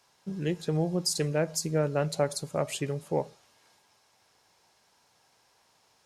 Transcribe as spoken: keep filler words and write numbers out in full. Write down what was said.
legte Moritz dem Leipziger Landtag zur Verabschiedung vor.